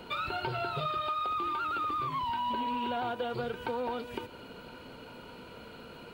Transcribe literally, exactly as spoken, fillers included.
இல்லாதவர் போல்